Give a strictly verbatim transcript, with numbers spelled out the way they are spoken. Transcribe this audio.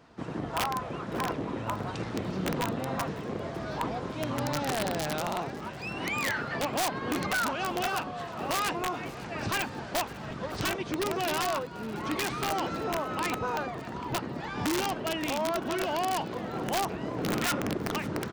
뭐야 뭐야? 아! 사람! 어! 사람이 죽은 거야! 죽였어! 아이! 불러 빨리! 이거 불러! 어? 야!